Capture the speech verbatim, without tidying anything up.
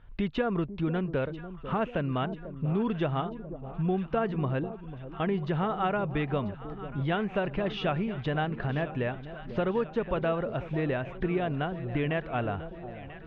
तिच्या मृत्यूनंतर हा सन्मान नूरजहाँ, मुमताज महल आणि जहाँआरा बेगम यांसारख्या शाही जनानखान्यातल्या सर्वोच्च पदावर असलेल्या स्त्रियांना देण्यात आला.